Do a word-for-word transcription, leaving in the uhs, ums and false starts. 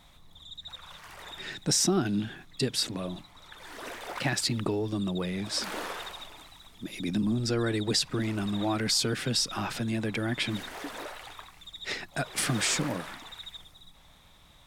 The sun dips low, casting gold on the waves. Maybe the moon's already whispering on the water's surface off in the other direction. Uh, from shore,